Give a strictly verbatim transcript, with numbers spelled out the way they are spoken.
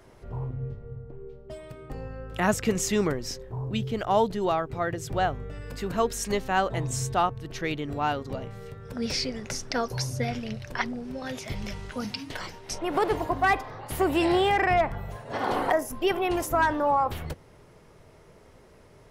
As consumers, we can all do our part as well to help sniff out and stop the trade in wildlife. We should stop selling animals and body parts. Не буду покупать сувениры с бивнями слонов.